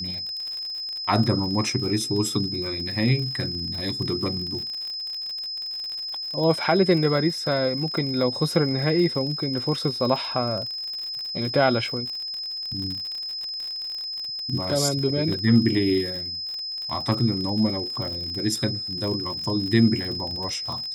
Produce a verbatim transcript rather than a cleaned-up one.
يعني عدى من ماتش باريس ووصل للنهائي كان هياخد البالون دور. هو في حالة إن باريس آه، ممكن لو خسر النهائي فممكن فرصة صلاح آه، يعني تعلى شوية. مم. بس كمان بما إن ديمبلي آه، أعتقد إن هما لو خ- باريس خدت دوري الأبطال ديمبلي هيبقى مرشح.